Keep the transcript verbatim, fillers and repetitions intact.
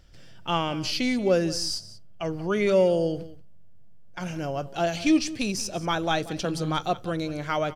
Um, she was a real, I don't know, a, a huge piece of my life in terms of my upbringing and how I